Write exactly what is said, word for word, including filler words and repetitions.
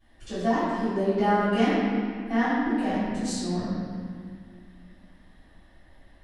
After that, he lay down again and began to snore.